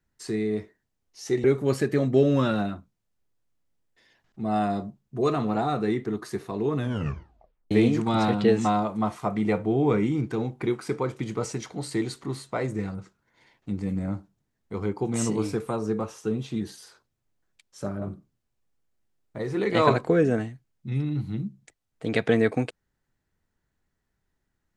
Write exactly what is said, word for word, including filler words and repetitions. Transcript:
Você, você viu que você tem um bom, ah, uma boa namorada aí, pelo que você falou, né? Vem de Sim, com uma, certeza. uma, uma família boa aí, então eu creio que você pode pedir bastante conselhos para os pais dela, entendeu? Eu recomendo você Sim. fazer bastante isso, sabe? Mas é É aquela legal. coisa, né? Uhum. Tem que aprender com